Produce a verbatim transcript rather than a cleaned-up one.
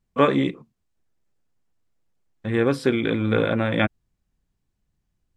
رأيي هي بس ال... ال... أنا يعني